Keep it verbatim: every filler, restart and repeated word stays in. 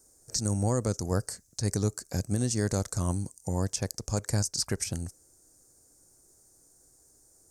To know more about the work, take a look at minute year dot com or check the podcast description.